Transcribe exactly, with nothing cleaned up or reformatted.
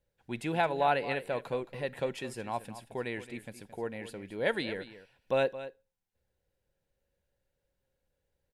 We do have a lot of N F L co- head coaches and offensive coordinators, defensive coordinators that we do every year, but